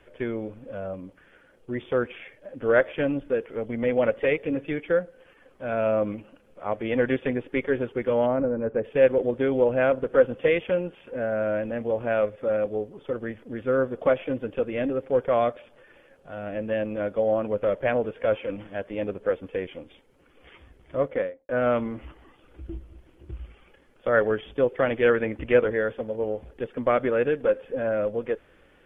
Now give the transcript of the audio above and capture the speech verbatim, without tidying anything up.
to um, research directions that we may want to take in the future. Um, I'll be introducing the speakers as we go on, and then, as I said, what we'll do, we'll have the presentations, uh, and then we'll have uh, we'll sort of re reserve the questions until the end of the four talks, uh, and then uh, go on with a panel discussion at the end of the presentations. Okay. Um, sorry, we're still trying to get everything together here, so I'm a little discombobulated, but uh, we'll get